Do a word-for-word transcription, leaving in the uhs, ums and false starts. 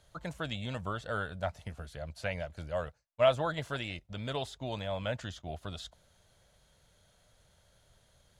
working for the university, or not the university, I'm saying that because of the article. When I was working for the, the middle school and the elementary school, for the school,